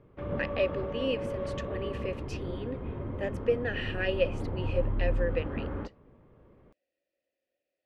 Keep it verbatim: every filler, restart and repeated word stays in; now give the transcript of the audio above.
I believe since twenty fifteen, that's been the highest we have ever been ranked.